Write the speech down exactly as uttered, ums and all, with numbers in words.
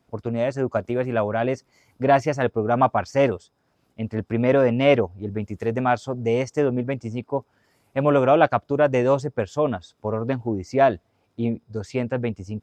oportunidades educativas y laborales gracias al programa Parceros. Entre el primero de enero y el veintitrés de marzo de este dos mil veinticinco hemos logrado la captura de doce personas por orden judicial y doscientas veinticinco